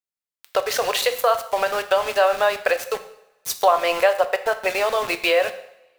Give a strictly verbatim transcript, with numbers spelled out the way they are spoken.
To by som určite chcela spomenúť veľmi zaujímavý prestup z Flamenga za pätnásť miliónov libier.